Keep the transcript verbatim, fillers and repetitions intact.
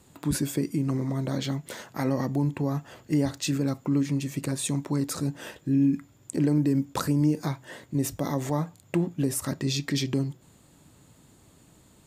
pour se faire énormément d'argent. Alors abonne-toi et active la cloche de notification pour être l'un des premiers à, n'est-ce pas, avoir toutes les stratégies que je donne.